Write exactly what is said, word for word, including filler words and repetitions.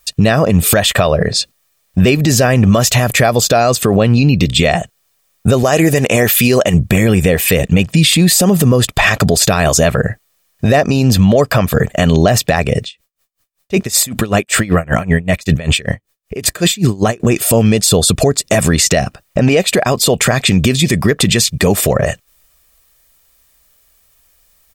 now in fresh colors. They've designed must-have travel styles for when you need to jet. The lighter-than-air feel and barely-there fit make these shoes some of the most packable styles ever. That means more comfort and less baggage. Take the super light Tree Runner on your next adventure. Its cushy, lightweight foam midsole supports every step, and the extra outsole traction gives you the grip to just go for it.